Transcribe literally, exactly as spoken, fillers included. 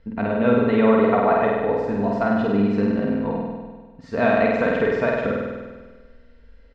and I know that they already have like headquarters in Los Angeles and, and uh, et cetera, et cetera.